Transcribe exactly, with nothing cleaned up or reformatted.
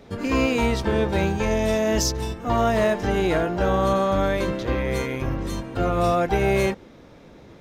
He's moving, yes, I have the anointing. God in